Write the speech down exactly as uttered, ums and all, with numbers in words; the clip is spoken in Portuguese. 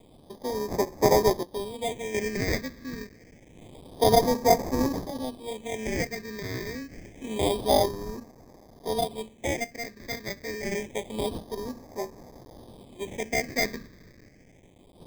Por exemplo, quem vai ganhando medo que ela desassusta, a gente vai ver nada demais, mas aí quando a gente para pra observar também um pouco mais frustra, você percebe